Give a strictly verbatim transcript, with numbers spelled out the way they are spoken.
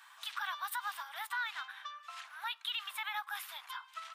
からバサバサうるさいの。思いっきり見せびらかしてんじゃん。